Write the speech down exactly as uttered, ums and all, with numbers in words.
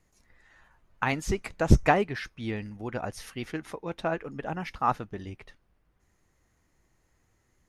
Einzig das Geigespielen wurde als Frevel verurteilt und mit einer Strafe belegt.